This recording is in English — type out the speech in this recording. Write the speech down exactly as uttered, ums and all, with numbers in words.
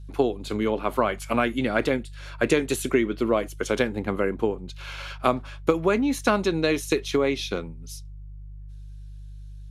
important and we all have rights. And I, you know, I don't, I don't disagree with the rights bit. I don't think I'm very important. Um, but when you stand in those situations,